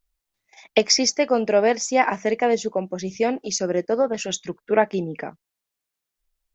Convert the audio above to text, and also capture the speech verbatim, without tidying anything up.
Existe controversia acerca de su composición y sobre todo de su estructura química.